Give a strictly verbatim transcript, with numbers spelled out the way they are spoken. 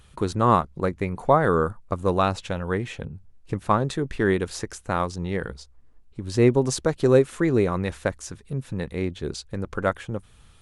was not, like the Inquirer of the last generation, confined to a period of six thousand years. He was able to speculate freely on the effects of infinite ages in the production of